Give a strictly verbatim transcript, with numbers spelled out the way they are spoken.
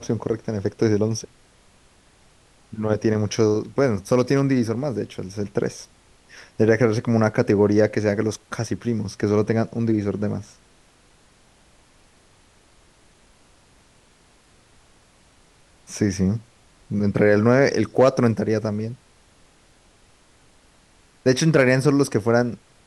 opción correcta en efecto es el once. No tiene mucho, bueno, solo tiene un divisor más, de hecho, es el tres. Debería crearse como una categoría que sea que los casi primos, que solo tengan un divisor de más. Sí, sí. Entraría el nueve, el cuatro entraría también. De hecho, entrarían solo los que fueran